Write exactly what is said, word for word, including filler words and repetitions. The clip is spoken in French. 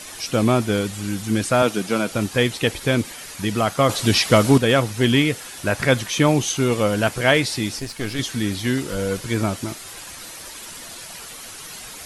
justement de, du, du message de Jonathan Toews, capitaine des Blackhawks de Chicago. D'ailleurs, vous pouvez lire la traduction sur euh, la presse et c'est ce que j'ai sous les yeux euh, présentement.